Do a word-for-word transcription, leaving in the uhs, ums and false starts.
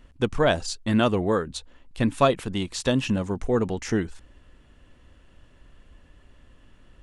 The press, in other words, can fight for the extension of reportable truth.